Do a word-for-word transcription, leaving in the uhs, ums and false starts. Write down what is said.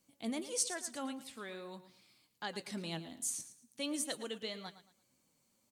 And then he starts going through uh, the commandments, things that would have been like